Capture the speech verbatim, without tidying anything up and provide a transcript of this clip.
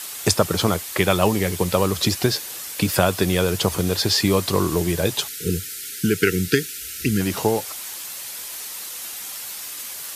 esta persona, que era la única que contaba los chistes, quizá tenía derecho a ofenderse si otro lo hubiera hecho. Bueno, le pregunté y me dijo